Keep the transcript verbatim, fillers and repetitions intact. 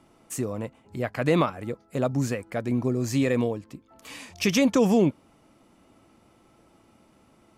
e accade Mario e la busecca ad ingolosire molti. C'è gente ovunque.